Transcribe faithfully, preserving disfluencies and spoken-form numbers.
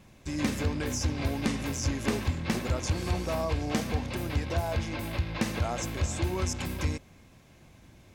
Nesse mundo invisível, o Brasil não dá oportunidade para as pessoas que têm